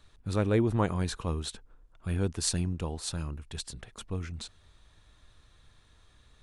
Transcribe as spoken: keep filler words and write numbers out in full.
As I lay with my eyes closed, I heard the same dull sound of distant explosions.